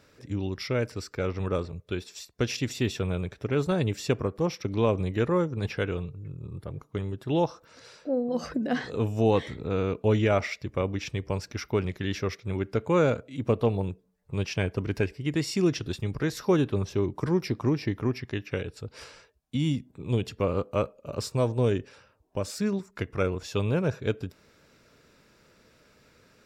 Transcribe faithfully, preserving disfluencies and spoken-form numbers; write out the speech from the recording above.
и улучшается с каждым разом. То есть почти все сёнэны, которые я знаю, они все про то, что главный герой, вначале он там какой-нибудь лох. Лох, да. Вот, э, ояш, типа обычный японский школьник или еще что-нибудь такое, и потом он начинает обретать какие-то силы, что-то с ним происходит, он все круче, круче и круче качается. И, ну, типа, основной посыл, как правило, в сёнэнах, это